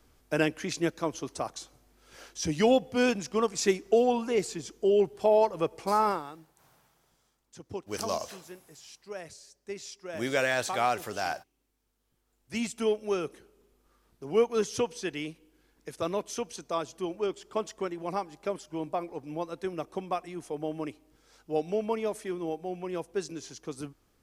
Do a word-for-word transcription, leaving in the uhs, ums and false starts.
and increasing your council tax. So your burden's going to see all this is all part of a plan to put with councils love. Into stress, distress. We've got to ask God for that. These don't work. They work with a subsidy. If they're not subsidised, don't work. So consequently, what happens? Your council going bankrupt, and what they're doing, they come back to you for more money. They want more money off you, and they want more money off businesses because